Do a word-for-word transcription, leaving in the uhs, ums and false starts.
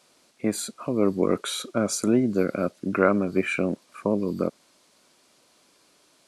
His other works as leader at Gramavision followed that.